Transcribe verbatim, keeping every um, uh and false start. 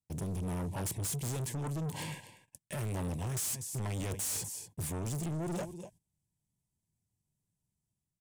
dan daarna als minister-president geworden en dan daarna is Magnet voorzitter geworden.